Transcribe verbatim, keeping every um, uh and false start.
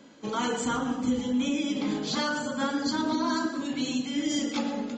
Айтсам тіліме жақсыдан жаман көбейді.